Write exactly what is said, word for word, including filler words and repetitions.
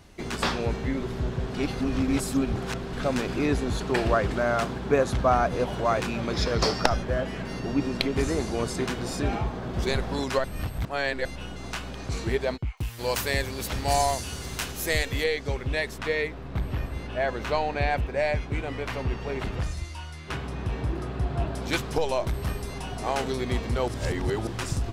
It's more beautiful. H D D Studio coming is in store right now. Best Buy, F Y E. Make sure you go cop that. But we just get it in, going city to city. Santa Cruz right behind there. We hit that Los Angeles tomorrow. San Diego the next day. Arizona after that. We done been so many places. Just pull up. I don't really need to know. Hey,